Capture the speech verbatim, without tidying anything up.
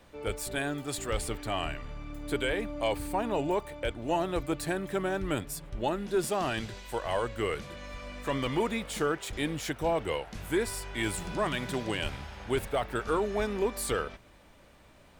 that stand the stress of time. Today, a final look at one of the Ten Commandments, one designed for our good. From the Moody Church in Chicago, this is Running to Win with Doctor Erwin Lutzer.